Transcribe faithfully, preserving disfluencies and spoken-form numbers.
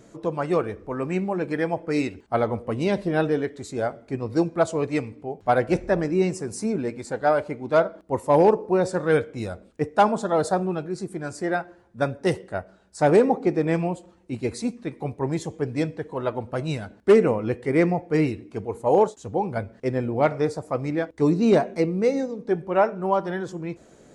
mayores. Por lo mismo le queremos pedir a la Compañía General de Electricidad que nos dé un plazo de tiempo para que esta medida insensible que se acaba de ejecutar, por favor, pueda ser revertida. Estamos atravesando una crisis financiera dantesca. Sabemos que tenemos y que existen compromisos pendientes con la compañía, pero les queremos pedir que por favor se pongan en el lugar de esa familia que hoy día, en medio de un temporal, no va a tener el suministro.